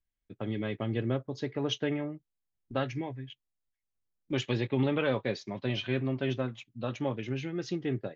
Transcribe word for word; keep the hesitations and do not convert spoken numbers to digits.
Para a minha mãe e para a minha irmã, pode ser que elas tenham dados móveis. Mas depois é que eu me lembrei, ok, se não tens rede, não tens dados, dados móveis. Mas mesmo assim tentei.